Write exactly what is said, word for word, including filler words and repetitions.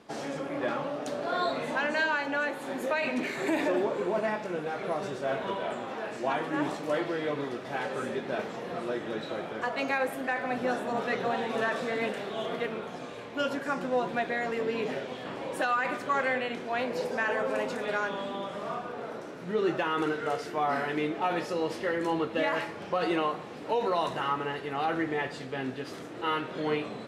She took you down? I don't know. I know I was fighting. So what, what happened in that process after that? Why were you why were you able to attack her and get that leg lace right there? I think I was sitting back on my heels a little bit going into that period, getting a little too comfortable with my barely lead. So I could score her at any point. It's just a matter of when I turn it on. Really dominant thus far. I mean, obviously a little scary moment there, yeah. But you know, overall dominant. You know, every match you've been just on point.